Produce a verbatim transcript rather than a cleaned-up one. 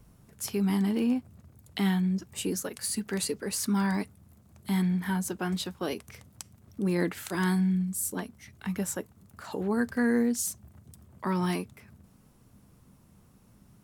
It's humanity. And she's like super, super smart and has a bunch of like weird friends, like I guess like coworkers or like